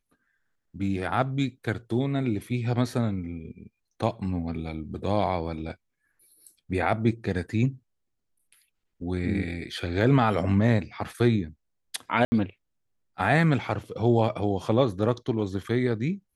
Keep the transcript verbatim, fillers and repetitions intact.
بيعبي الكرتونة اللي فيها مثلا الطقم ولا البضاعة، ولا بيعبي الكراتين، مم. وشغال مع العمال حرفيا. عامل. عامل حرف، هو هو خلاص درجته الوظيفية دي